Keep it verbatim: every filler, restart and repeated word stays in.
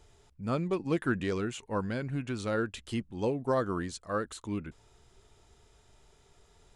None but liquor dealers or men who desire to keep low groggeries are excluded.